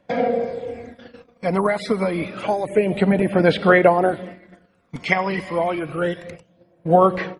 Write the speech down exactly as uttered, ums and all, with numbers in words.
and the rest of the Hall of Fame committee for this great honor. And Kelly, for all your great work.